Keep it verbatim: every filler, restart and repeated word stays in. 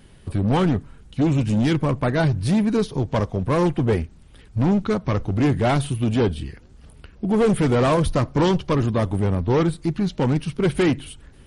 patrimônio que usa o dinheiro para pagar dívidas ou para comprar outro bem, nunca para cobrir gastos do dia a dia. O governo federal está pronto para ajudar governadores e principalmente os prefeitos